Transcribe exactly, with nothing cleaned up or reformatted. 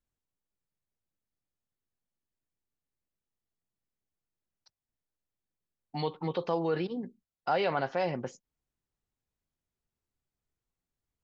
مت- متطورين. ايوه، ما انا فاهم بس.